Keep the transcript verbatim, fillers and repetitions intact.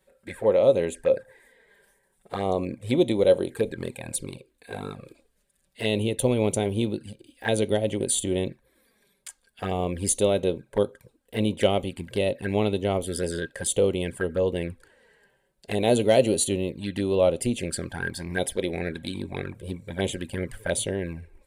before to others, but um, he would do whatever he could to make ends meet. Um, and he had told me one time he was, as a graduate student, um, he still had to work any job he could get. And one of the jobs was as a custodian for a building. And as a graduate student, you do a lot of teaching sometimes. And that's what he wanted to be. He wanted, he eventually became a professor and